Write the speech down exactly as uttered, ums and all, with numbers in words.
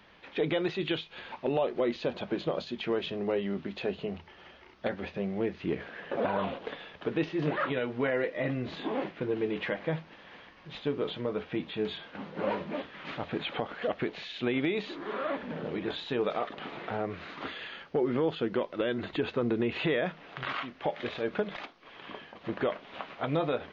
Again, this is just a lightweight setup. It's not a situation where you would be taking everything with you. Um, but this isn't, you know, where it ends for the Mini Trekker. It's still got some other features um, up its up its sleeves. Let me just seal that up. Um, what we've also got then, just underneath here, if you pop this open, we've got another